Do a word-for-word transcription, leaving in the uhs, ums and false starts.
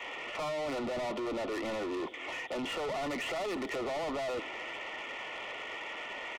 phone, and then I'll do another interview. And so I'm excited because all of that is